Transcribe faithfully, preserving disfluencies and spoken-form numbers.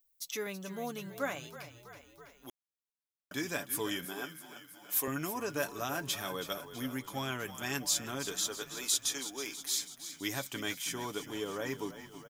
during the morning break. Do that for you, ma'am. For an order that large, however, we require advance notice of at least two weeks. We have to make sure that we are able